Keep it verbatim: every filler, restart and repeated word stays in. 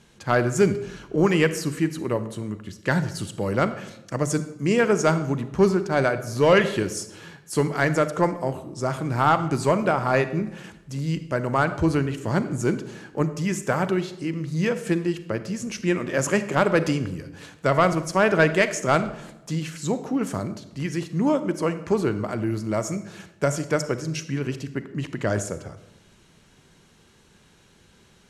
Teile sind. Ohne jetzt zu viel zu, oder um zu möglichst gar nicht zu spoilern, aber es sind mehrere Sachen, wo die Puzzleteile als solches zum Einsatz kommen, auch Sachen haben, Besonderheiten, die bei normalen Puzzlen nicht vorhanden sind und die es dadurch eben hier, finde ich, bei diesen Spielen und erst recht gerade bei dem hier, da waren so zwei, drei Gags dran, die ich so cool fand, die sich nur mit solchen Puzzeln mal lösen lassen, dass sich das bei diesem Spiel richtig be- mich begeistert hat.